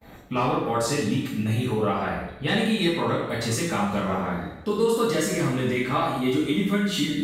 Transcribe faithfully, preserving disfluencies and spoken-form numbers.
Flower pot से leak नहीं हो रहा है, यानी कि ये प्रोडक्ट अच्छे से काम कर रहा है। तो दोस्तों जैसे कि हमने देखा, ये जो एलिफेंट शील्ड